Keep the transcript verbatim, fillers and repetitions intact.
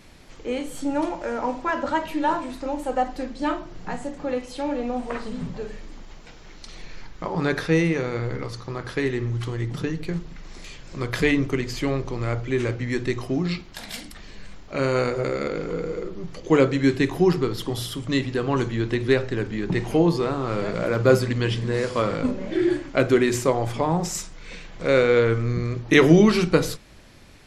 Et sinon, euh, en quoi Dracula, justement, s'adapte bien à cette collection, Les Nombreuses Vies deux? Alors, on a créé, euh, lorsqu'on a créé les moutons électriques, on a créé une collection qu'on a appelée la Bibliothèque Rouge. Euh, pourquoi la Bibliothèque Rouge? ben Parce qu'on se souvenait évidemment de la Bibliothèque Verte et la Bibliothèque Rose, hein, euh, à la base de l'imaginaire euh, adolescent en France. Euh, et rouge parce